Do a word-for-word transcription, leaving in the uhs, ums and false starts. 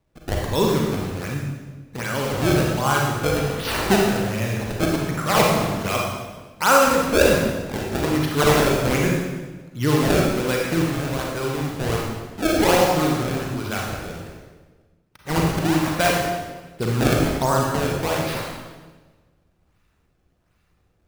Welcome, man. You know, do the live man, the crowd and stuff. I don't understand. It's great disappointment. You're like two point one billion for all movement was out there. And what do you expect? The movement aren't the fight.